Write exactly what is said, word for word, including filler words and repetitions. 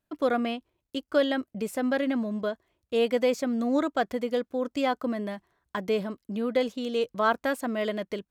പുറമെ ഇക്കൊല്ലം ഡിസംബറിന് മുമ്പ് ഏകദേശം നൂറ് പദ്ധതികൾ പൂർത്തിയാക്കുമെന്ന് അദ്ദേഹം ന്യൂഡൽഹിയിലെ വാർത്താസമ്മേളനത്തിൽ